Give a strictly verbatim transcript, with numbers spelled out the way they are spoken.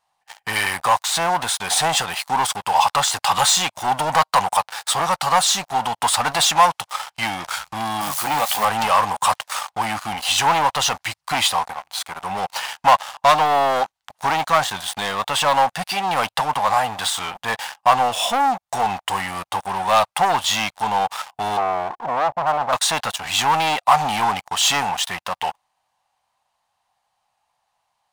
えー、学生をですね戦車で引き殺すことは果たして正しい行動だったのか、それが正しい行動とされてしまうという、う国が隣にあるのかというふうに非常に私はびっくりしたわけなんですけれども、まああのーこれに関してですね、私あの北京には行ったことがないんです。で、あの香港というところが当時この学生たちを非常に暗にようにこう支援をしていたと